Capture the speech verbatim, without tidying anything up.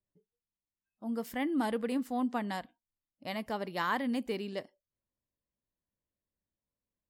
உங்க ஃப்ரெண்ட் மறுபடியும் ஃபோன் பண்ணார். எனக்கு அவர் யாருன்னே தெரியல.